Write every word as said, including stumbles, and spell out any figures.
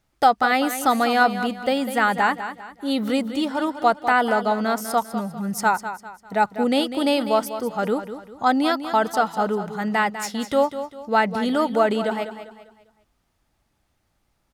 तपाईँ समय बित्दै जाँदा यी वृद्धिहरू पत्ता लगाउन सक्नुहुन्छ र कुनै कुनै वस्तुहरू अन्य खर्चहरूभन्दा छिटो वा ढिलो बढिरहेका छन्।